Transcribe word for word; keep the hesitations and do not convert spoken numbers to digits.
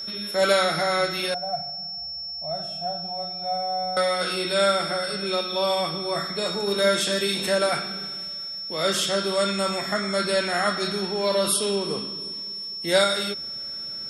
فلا هادي له وأشهد أن لا إله إلا الله وحده لا شريك له وأشهد أن محمدًا عبده ورسوله يا أيها